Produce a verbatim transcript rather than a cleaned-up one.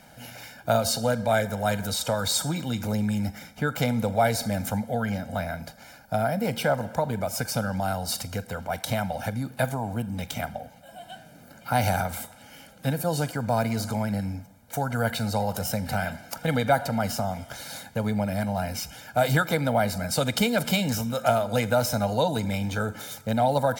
Uh, so led by the light of the star sweetly gleaming, here came the wise men from Orient land. Uh, and they had traveled probably about six hundred miles to get there by camel. Have you ever ridden a camel? I have. And it feels like your body is going in four directions all at the same time. Anyway, back to my song that we want to analyze. Uh, here came the wise men. So the King of Kings uh, lay thus in a lowly manger, and all of our